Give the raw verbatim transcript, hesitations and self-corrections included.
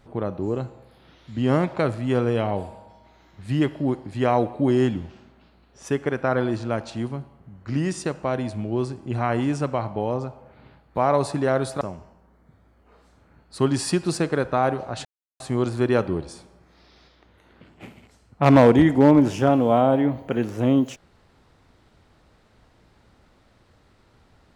procuradora, Bianca Via Leal, Via Vial Coelho, secretária legislativa, Glícia Paris Mose e Raíza Barbosa, para auxiliar os trabalhos. Solicito o secretário a chamar os senhores vereadores. Amauri Gomes Januário, presente.